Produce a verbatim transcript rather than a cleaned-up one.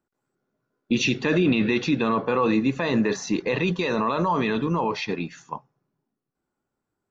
I cittadini decidono però di difendersi e richiedono la nomina di un nuovo sceriffo.